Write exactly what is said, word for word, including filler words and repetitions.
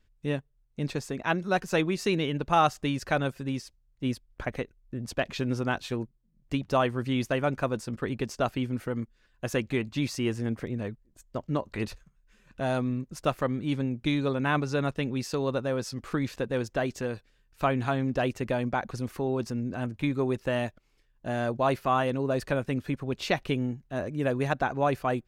Yeah, interesting. And like I say, we've seen it in the past, these kind of these these packet inspections and actual deep dive reviews. They've uncovered some pretty good stuff, even from, I say good, juicy as in, you know, it's not, not good. Um, stuff from even Google and Amazon. I think we saw that there was some proof that there was data, phone home data going backwards and forwards, and, and Google with their uh, Wi-Fi and all those kind of things. People were checking, uh, you know, we had that Wi-Fi